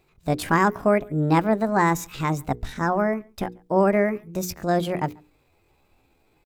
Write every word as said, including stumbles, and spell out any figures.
The trial court nevertheless has the power to order disclosure of